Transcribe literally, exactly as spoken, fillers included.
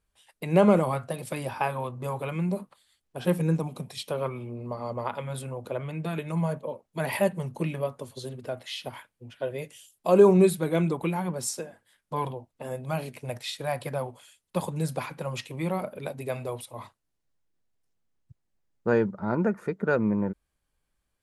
انما لو هتتاجر في اي حاجه وتبيع وكلام من ده، انا شايف ان انت ممكن تشتغل مع مع امازون وكلام من ده، لان هم هيبقوا مريحات من كل بقى التفاصيل بتاعه الشحن ومش عارف ايه. اه ليهم نسبه جامده وكل حاجه، بس برضه يعني دماغك انك تشتريها كده وتاخد نسبه حتى لو مش كبيره، لا دي جامده أوي بصراحه. طيب عندك فكرة من